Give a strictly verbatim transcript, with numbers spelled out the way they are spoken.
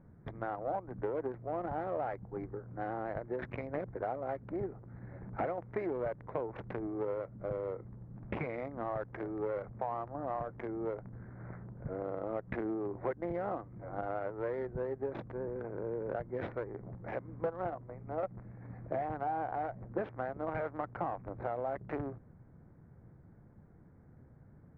And I wanted to do it. There's one I like, Weaver. Now, I just can't help it. I like you. I don't feel that close to uh, uh, King or to uh, Farmer or to uh, uh, to Whitney Young. Uh, they they just, uh, I guess they haven't been around me enough. And I, I, this man, though, has my confidence. I like to